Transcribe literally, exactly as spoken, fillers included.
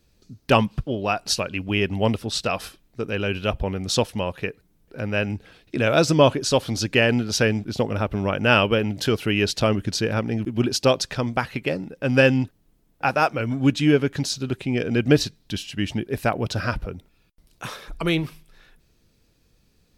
dump all that slightly weird and wonderful stuff that they loaded up on in the soft market. And then, you know, as the market softens again, they're saying it's not going to happen right now, but in two or three years' time, we could see it happening. Will it start to come back again? And then at that moment, would you ever consider looking at an admitted distribution if that were to happen? I mean,